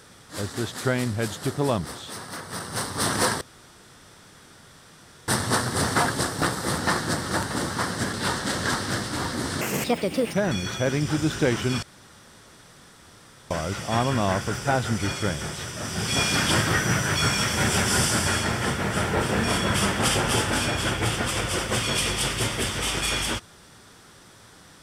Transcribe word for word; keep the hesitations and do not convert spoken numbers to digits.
as this train heads to Columbus. Chapter two. ten is heading to the station on and off of passenger trains.